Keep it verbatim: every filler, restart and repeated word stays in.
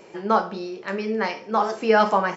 not be I mean like not fear for my